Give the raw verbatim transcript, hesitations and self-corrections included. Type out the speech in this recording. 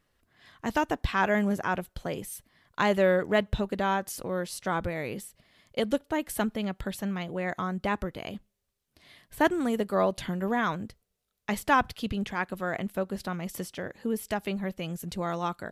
I thought the pattern was out of place, either red polka dots or strawberries. It looked like something a person might wear on Dapper Day. Suddenly, the girl turned around. I stopped keeping track of her and focused on my sister, who was stuffing her things into our locker.